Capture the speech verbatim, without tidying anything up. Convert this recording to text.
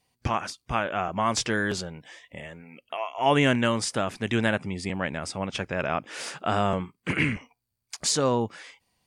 pos, uh, monsters and and all the unknown stuff. They're doing that at the museum right now, so I want to check that out. Um, so